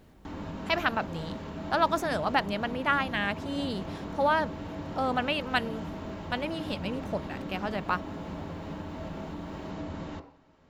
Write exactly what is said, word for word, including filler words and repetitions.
ให้ไปทำแบบนี้แล้วเราก็เสนอว่าแบบนี้มันไม่ได้นะพี่เพราะว่าเออมันไม่มันมันไม่มีเหตุไม่มีผลอะแกเข้าใจปะ